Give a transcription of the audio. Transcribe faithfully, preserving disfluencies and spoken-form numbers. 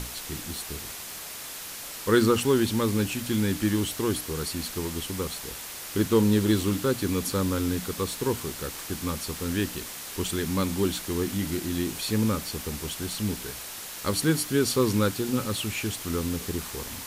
истории. Произошло весьма значительное переустройство российского государства, притом не в результате национальной катастрофы, как в пятнадцатом веке после монгольского ига или в семнадцатом после смуты, а вследствие сознательно осуществленных реформ.